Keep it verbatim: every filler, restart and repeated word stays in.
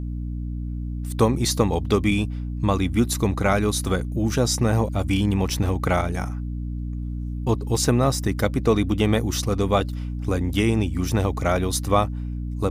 V tom istom období mali v Judskom kráľovstve úžasného a výnimočného kráľa. Od osemnástej kapitoly budeme už sledovať len dejiny Južného kráľovstva,